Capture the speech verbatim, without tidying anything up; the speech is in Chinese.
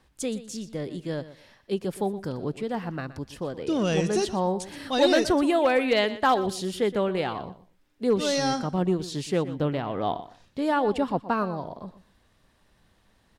这一季的一个一个风格，我觉得还蛮不错的耶。对，我们从我们从幼儿园到五十岁都聊，六十、啊、搞不好六十岁我们都聊了。对呀、啊，我觉得好棒哦。